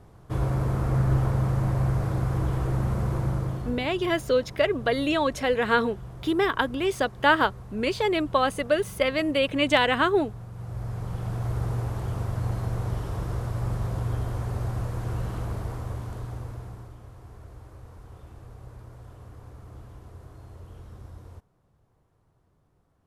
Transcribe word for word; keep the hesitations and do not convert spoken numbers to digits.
मैं यह सोचकर बल्लियों उछल रहा हूँ कि मैं अगले सप्ताह मिशन इम्पॉसिबल सेवन देखने जा रहा हूँ।